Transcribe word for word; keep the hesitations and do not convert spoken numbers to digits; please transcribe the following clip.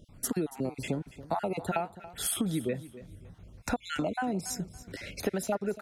adeta su gibi. Tamamen aynısı. İşte mesela burada